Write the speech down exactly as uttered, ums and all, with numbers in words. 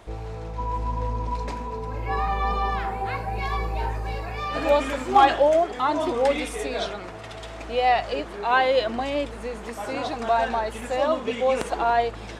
It was my own anti-war decision. Yeah, if I made this decision by myself because I